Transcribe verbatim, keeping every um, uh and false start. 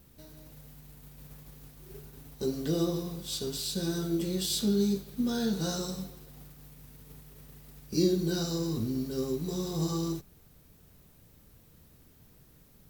And though so sound you sleep, my love, you know no more.